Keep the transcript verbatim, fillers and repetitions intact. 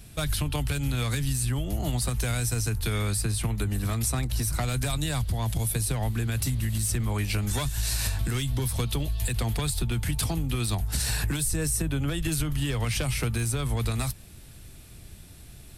Bac sont en pleine révision. On s'intéresse à cette session deux mille vingt-cinq qui sera la dernière pour un professeur emblématique du lycée Maurice Genevoix. Loïc Beaufreton est en poste depuis trente-deux ans. Le C S C de Noailles-des-Aubiers recherche des œuvres d'un artiste